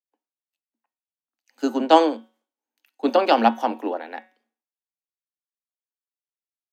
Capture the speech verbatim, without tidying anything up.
คือคุณต้องคุณต้องยอมรับความกลัวนั้นนะ